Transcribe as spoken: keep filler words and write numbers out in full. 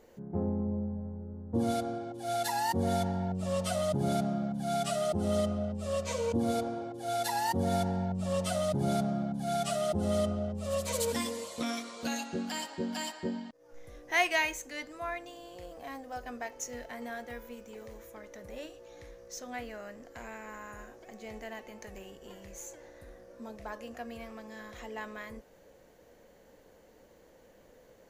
Hi guys, good morning and welcome back to another video for today. So ngayon, uh, agenda natin today is magbaging kami ng mga halaman.